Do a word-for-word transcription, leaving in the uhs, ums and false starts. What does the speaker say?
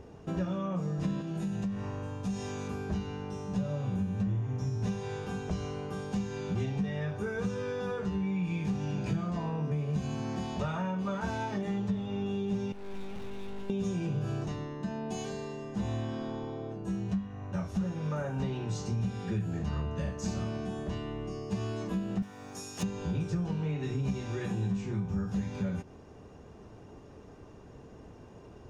Darling, darling, you never even call me by my name. Now, a friend of mine named Steve Goodman wrote that song. He told me that he had written a true perfect country